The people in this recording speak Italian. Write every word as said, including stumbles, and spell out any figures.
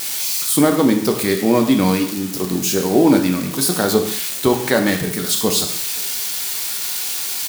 su un argomento che uno di noi introduce, o una di noi, in questo caso tocca a me perché la scorsa